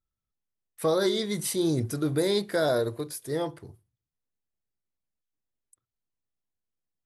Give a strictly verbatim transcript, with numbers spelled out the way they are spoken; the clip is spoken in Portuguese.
Fala aí, Vitinho, tudo bem, cara? Quanto tempo?